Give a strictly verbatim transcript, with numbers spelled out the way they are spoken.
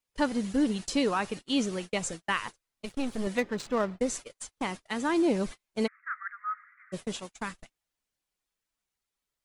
Coveted booty, too, I could easily guess at that. It came from the vicar's store of biscuits, kept, as I knew, in a cupboard along with his official trapping.